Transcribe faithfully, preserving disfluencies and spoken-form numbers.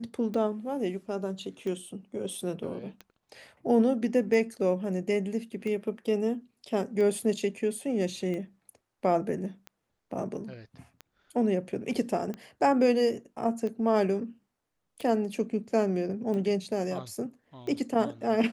pull down var ya, yukarıdan çekiyorsun göğsüne doğru. Evet. Onu bir de back row, hani deadlift gibi yapıp gene ke- göğsüne çekiyorsun ya şeyi, barbeli. Barbell. Evet. Onu yapıyordum. İki tane. Ben böyle artık malum kendine çok yüklenmiyorum. Onu gençler An, yapsın. an, İki tane anladım.